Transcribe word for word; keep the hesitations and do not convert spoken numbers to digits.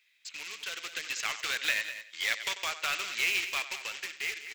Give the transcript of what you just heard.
முன்னூற்று அறுபத்தஞ்சு சாஃப்ட்வேர்ல எப்ப பார்த்தாலும் ஏஐ பாப்பப் வந்துட்டே இருக்கு.